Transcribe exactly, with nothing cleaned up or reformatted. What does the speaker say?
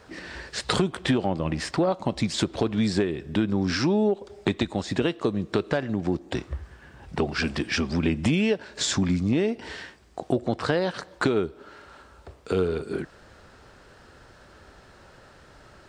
structurant dans l'histoire, quand il se produisait de nos jours, était considéré comme une totale nouveauté. Donc je, je voulais dire, souligner, au contraire, que euh,